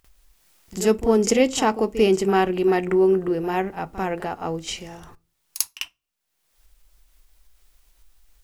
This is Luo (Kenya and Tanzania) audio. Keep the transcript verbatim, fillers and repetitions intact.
Jopuonjre chako penj margi maduong' dwe mar apar ga auchiel.